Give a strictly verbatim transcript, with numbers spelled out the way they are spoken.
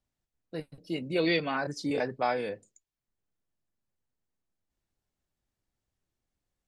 最近六月吗？还是七月还是八月？